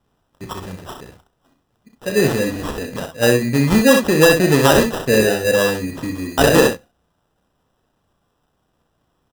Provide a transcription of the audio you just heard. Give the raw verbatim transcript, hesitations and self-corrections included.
That is uh, the result is actually right. Uh, uh,